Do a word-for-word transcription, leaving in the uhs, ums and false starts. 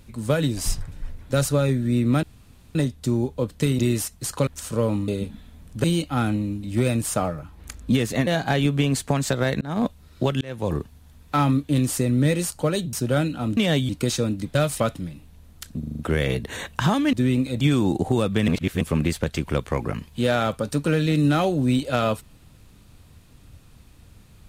values. That's why we managed to obtain this scholarship from the D and U N S A R A. Yes, and uh, are you being sponsored right now? What level? I'm in Saint Mary's College, Sudan. I'm in education department. Great. How many doing you who are benefiting from this particular program? Yeah, particularly now we are